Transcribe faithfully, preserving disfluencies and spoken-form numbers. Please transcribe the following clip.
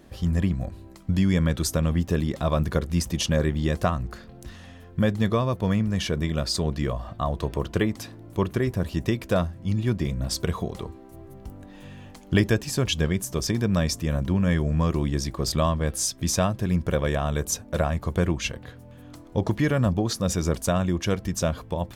in Rimu. Bil je med ustanovitelji avantgardistične revije Tank. Med njegova pomembnejša dela sodijo avtoportret, portret arhitekta in ljudje na sprehodu. Leta tisoč devetsto sedemnajst je na Dunaju umrl jezikoslovec, pisatelj in prevajalec Rajko Perušek. Okupirana Bosna se zrcali v črticah pop